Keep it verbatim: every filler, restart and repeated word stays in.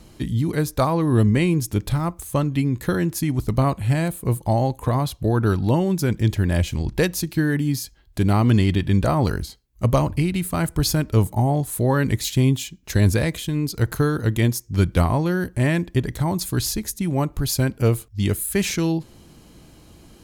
The U S dollar remains the top funding currency, with about half of all cross-border loans and international debt securities denominated in dollars. About eighty-five percent of all foreign exchange transactions occur against the dollar, and it accounts for sixty-one percent of the official